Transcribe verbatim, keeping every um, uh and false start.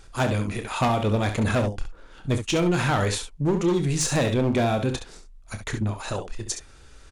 I don't hit harder than I can help, and if Jonah Harris would leave his head unguarded, I could not help hitting.